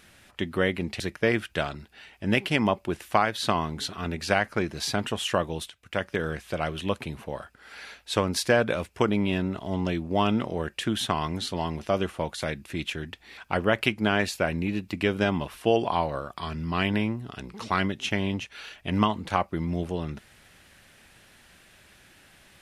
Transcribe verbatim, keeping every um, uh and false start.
to Greg and Music they've done, and they came up with five songs on exactly the central struggles to protect the earth that I was looking for. So instead of putting in only one or two songs along with other folks I'd featured, I recognized that I needed to give them a full hour on mining, on climate change, and mountaintop removal and